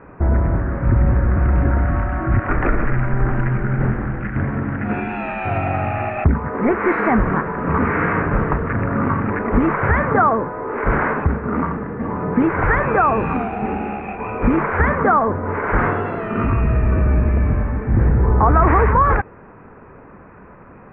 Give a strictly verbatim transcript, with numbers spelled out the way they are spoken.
Sempa. Flipendo! Flipendo! Flipendo! Allahu Akbar!